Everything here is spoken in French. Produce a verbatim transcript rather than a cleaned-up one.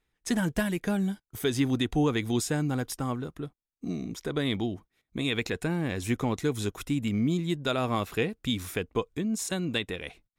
Tu sais, dans le temps à l'école, là, vous faisiez vos dépôts avec vos scènes dans la petite enveloppe. Là. Hum, c'était bien beau. Mais avec le temps, ce vieux compte-là vous a coûté des milliers de dollars en frais, puis vous ne faites pas une scène d'intérêt.